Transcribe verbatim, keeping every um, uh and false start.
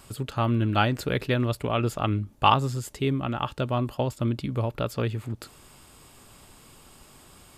versucht haben, einem Laien zu erklären, was du alles an Basissystemen an der Achterbahn brauchst, damit die überhaupt als solche funktioniert.